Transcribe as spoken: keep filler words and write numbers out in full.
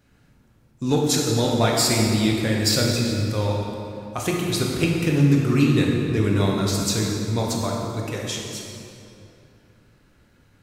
looked at the motorbike scene in the U K in the seventies and thought, I think it was the Pink 'Un and the Green 'Un they were known as, the two motorbike publications.